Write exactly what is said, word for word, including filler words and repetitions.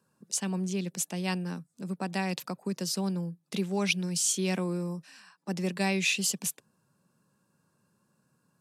в самом деле постоянно выпадает в какую-то зону тревожную, серую, подвергающуюся постоянно